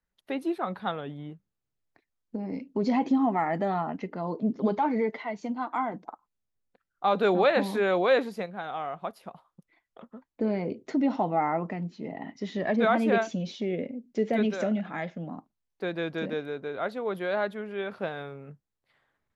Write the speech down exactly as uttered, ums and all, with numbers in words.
飞机上看了一。对，我觉得还挺好玩儿的。这个我我当时是看先看二的，哦，对，我也然后是，我也是先看二，好巧。对特别好玩儿，我感觉就是而且对，而且他那个情绪就在对对那个小女孩儿是吗？对对对对对对对，而且我觉得他就是很